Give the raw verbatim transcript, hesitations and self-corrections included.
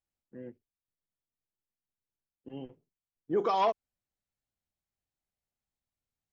مم. مم. يوكا اه.